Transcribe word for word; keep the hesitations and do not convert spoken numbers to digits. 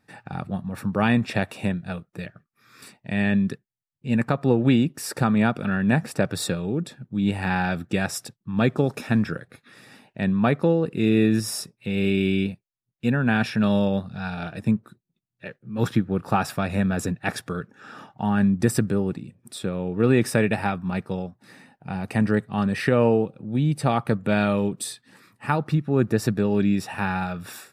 uh, want more from Brian, check him out there. And in a couple of weeks, coming up in our next episode, we have guest Michael Kendrick. And Michael is a international, uh, I think most people would classify him as an expert on disability. So really excited to have Michael uh, Kendrick on the show. We talk about how people with disabilities have